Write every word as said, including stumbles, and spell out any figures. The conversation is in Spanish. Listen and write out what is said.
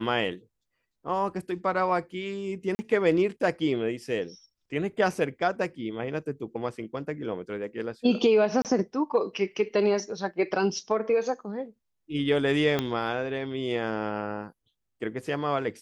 él. No, que estoy parado aquí, tienes que venirte aquí, me dice él. Tienes que acercarte aquí, imagínate tú, como a cincuenta kilómetros de aquí a la ciudad. ¿Y qué ibas a hacer tú? ¿Qué, qué tenías, o sea, qué transporte ibas a coger? Y yo le dije, madre mía, creo que se llamaba Alex.